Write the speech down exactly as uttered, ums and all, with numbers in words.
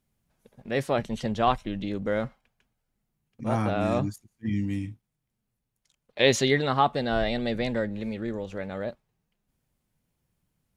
They fucking Kenjaku'd you, bro. What nah, the man, hell? It's the same me. Hey, so you're gonna hop in uh, Anime Vanguard and give me rerolls right now, right?